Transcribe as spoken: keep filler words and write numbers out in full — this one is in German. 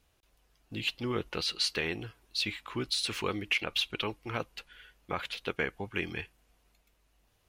Nicht nur, dass Stein sich kurz zuvor mit Schnaps betrunken hat, macht dabei Probleme.